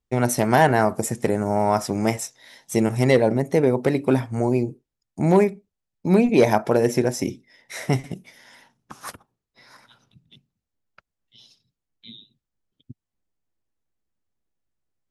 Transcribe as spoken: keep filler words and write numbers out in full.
una semana o que se estrenó hace un mes, sino generalmente veo películas muy, muy, muy viejas, por decirlo así.